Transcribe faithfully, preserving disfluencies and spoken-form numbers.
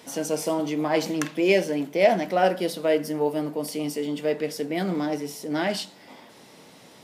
sensação de mais limpeza interna. É claro que isso vai desenvolvendo consciência, a gente vai percebendo mais esses sinais,